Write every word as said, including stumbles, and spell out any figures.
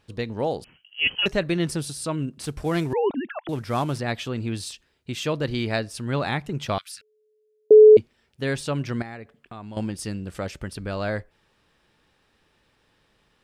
big roles. Smith had been in some some supporting roles of dramas actually, and he was he showed that he had some real acting chops. There are some dramatic uh, moments in The Fresh Prince of Bel-Air.